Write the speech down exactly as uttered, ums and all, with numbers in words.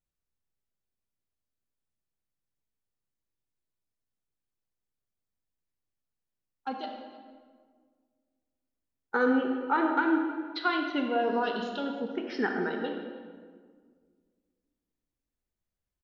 I don't, um, I'm I'm trying to uh, write historical fiction at the moment.